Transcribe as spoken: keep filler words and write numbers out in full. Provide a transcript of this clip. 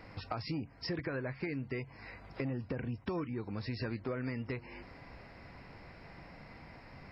así, cerca de la gente, en el territorio, como se dice habitualmente,